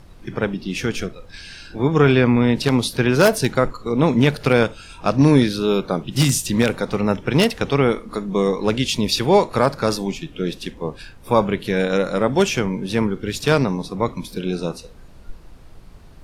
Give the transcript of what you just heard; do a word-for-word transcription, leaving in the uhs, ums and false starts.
и пробить еще что-то. Выбрали мы тему стерилизации как, ну, некоторые, одну из там пятидесяти мер, которые надо принять, которые как бы логичнее всего кратко озвучить. То есть, типа, фабрики рабочим, землю крестьянам, а собакам стерилизация.